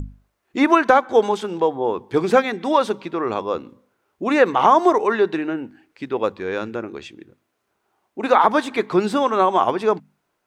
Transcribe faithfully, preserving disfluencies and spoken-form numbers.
입을 닫고 무슨 뭐, 뭐 병상에 누워서 기도를 하건 우리의 마음을 올려드리는 기도가 되어야 한다는 것입니다. 우리가 아버지께 건성으로 나가면 아버지가